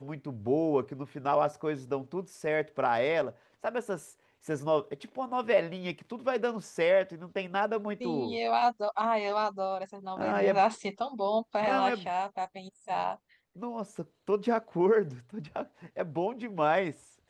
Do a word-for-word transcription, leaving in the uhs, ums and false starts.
muito boa, que no final as coisas dão tudo certo pra ela. Sabe essas, essas no... É tipo uma novelinha que tudo vai dando certo e não tem nada muito. Sim, eu adoro. Ai, eu adoro essas Ah, novelinhas é... assim, é tão bom para Não, é. relaxar, para pensar. Nossa, tô de acordo. Tô de... a- É bom demais.